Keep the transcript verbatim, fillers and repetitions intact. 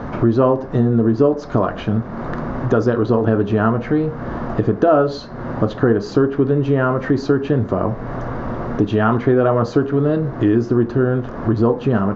result in the results collection. Does that result have a geometry? If it does, let's create a search within geometry search info. The geometry that I want to search within is the returned result geometry.